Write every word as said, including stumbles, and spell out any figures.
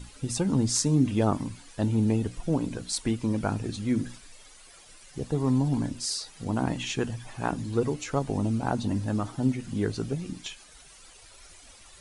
He certainly seemed young, and he made a point of speaking about his youth. Yet there were moments when I should have had little trouble in imagining him a hundred years of age.